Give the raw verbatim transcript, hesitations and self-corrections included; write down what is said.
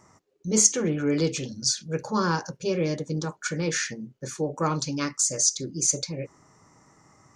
Mystery religions require a period of indoctrination before granting access to esoteric.